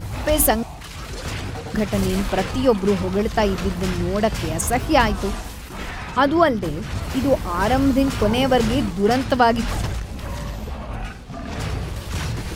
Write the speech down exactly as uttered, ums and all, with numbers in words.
ಕಪ್ಪೆ ಸಂಘಟನೆಯನ್ನು ಪ್ರತಿಯೊಬ್ಬರು ಹೊಗಳ್ತಾ ಇದ್ದಿದ್ದನ್ನು ನೋಡಕ್ಕೆ ಅಸಹ್ಯ ಆಯ್ತು. ಅದು ಅಲ್ಲದೆ ಇದು ಆರಂಭದಿಂದ ಕೊನೆಯವರೆಗೆ ದುರಂತವಾಗಿತ್ತು.